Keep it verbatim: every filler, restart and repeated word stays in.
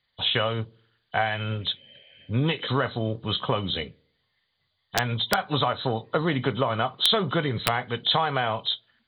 show, and Nick Revel was closing. And that was, I thought, a really good lineup. So good, in fact, that Time Out